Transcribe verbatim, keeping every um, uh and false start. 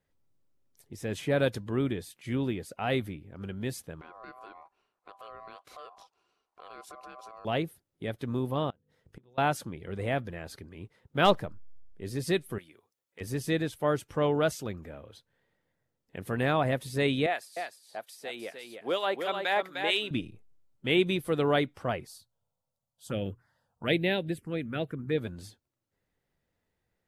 He says, shout out to Brutus, Julius, Ivy. I'm going to miss them. Life, you have to move on. People ask me, or they have been asking me, Malcolm, is this it for you? Is this it as far as pro wrestling goes? And for now, I have to say yes. Yes. Have to say, have yes. To say yes. Will I, Will come, I back? come back? Maybe. Maybe for the right price. So, right now, at this point, Malcolm Bivens